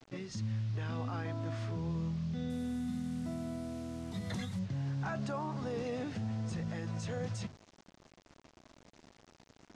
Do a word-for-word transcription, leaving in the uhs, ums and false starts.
Now I'm the fool. I don't live to entertain.